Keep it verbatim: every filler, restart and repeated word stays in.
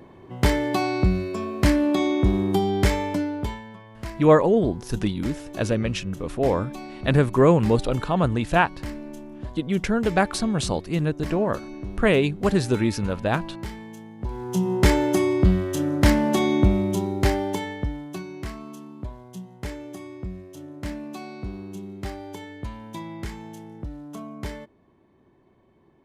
"You are old," said the youth, as I mentioned before, "and have grown most uncommonly fat. Yet you turned a back somersault in at the door. Pray, what is the reason of that?"